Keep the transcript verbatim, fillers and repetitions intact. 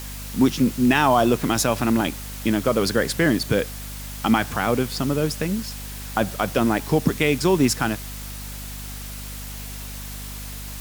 which now I look at myself and I'm like, you know, God, that was a great experience, but am I proud of some of those things? I've I've done like corporate gigs, all these kind of